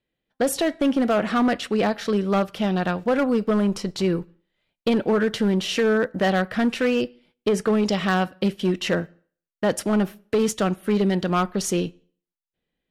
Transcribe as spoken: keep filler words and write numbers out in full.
Let's start thinking about how much we actually love Canada. What are we willing to do in order to ensure that our country is going to have a future that's one of based on freedom and democracy?